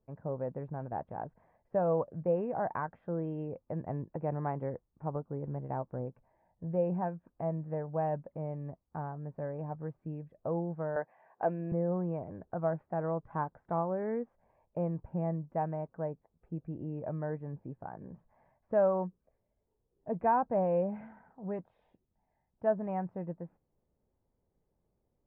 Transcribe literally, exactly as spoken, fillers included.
and COVID. There's none of that jazz. So they are actually, and, and again, reminder, publicly admitted outbreak. They have, and their web in uh, Missouri have received over a million of our federal tax dollars in pandemic, like P P E emergency funds. So Agape, which doesn't answer to this